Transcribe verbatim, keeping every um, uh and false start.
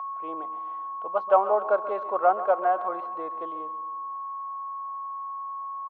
Free में। तो बस डाउनलोड करके इसको रन करना है थोड़ी सी देर के लिए।